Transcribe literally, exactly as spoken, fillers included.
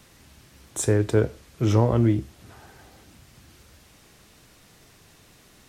zählte Jean Anouilh.